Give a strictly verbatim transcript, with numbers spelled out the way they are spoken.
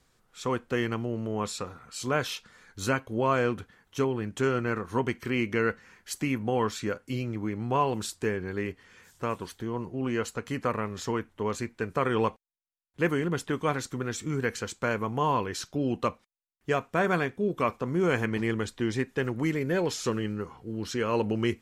Soittajina muun muassa Slash, Zakk Wylde, Jolene Turner, Robbie Krieger, Steve Morse ja Yngwie Malmsteen, eli taatusti on uljasta kitaran soittoa sitten tarjolla. Levy ilmestyy kahdeskymmenesyhdeksäs päivä maaliskuuta, ja päivälleen kuukautta myöhemmin ilmestyy sitten Willie Nelsonin uusi albumi